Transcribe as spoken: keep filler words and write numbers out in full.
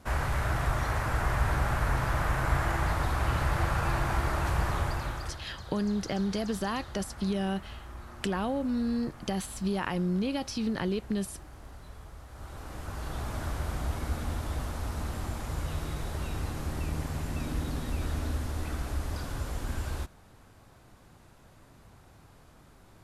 Und ähm, der besagt, dass wir glauben, dass wir einem negativen Erlebnis